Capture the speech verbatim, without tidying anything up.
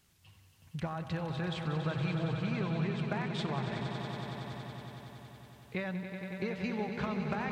God tells Israel that he will heal his backsliding. And if he will come back